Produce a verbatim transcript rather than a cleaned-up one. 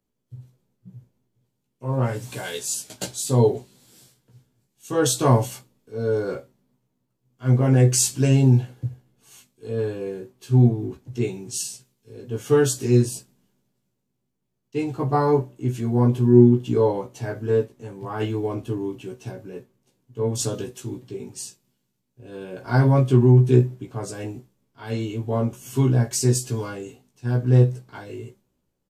All right, guys. So first off, uh, I'm gonna explain uh, two things. Uh, the first is, think about if you want to root your tablet and why you want to root your tablet. Those are the two things. Uh, I want to root it because I I want full access to my tablet. I